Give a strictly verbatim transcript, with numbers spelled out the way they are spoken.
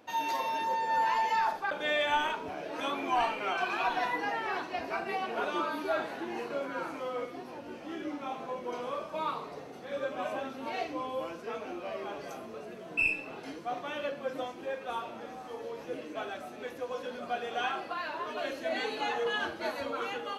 Papa est représenté par M. Roger Lumba. Si M. Roger Lumba est là, M. Roger Lumba est là.